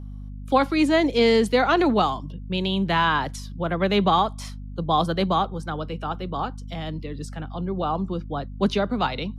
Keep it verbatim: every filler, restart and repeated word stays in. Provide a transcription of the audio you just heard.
Fourth reason is they're underwhelmed, meaning that whatever they bought, the balls that they bought was not what they thought they bought. And they're just kind of underwhelmed with what, what you're providing.